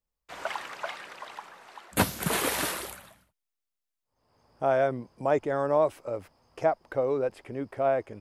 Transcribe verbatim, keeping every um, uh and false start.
Hi, I'm Mike Aronoff of CAPCO, that's Canoe, Kayak, and